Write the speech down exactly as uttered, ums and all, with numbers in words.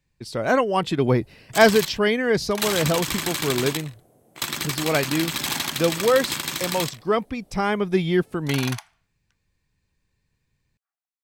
Start. I don't want you to wait. As a trainer, as someone that helps people for a living, this is what I do. The worst and most grumpy time of the year for me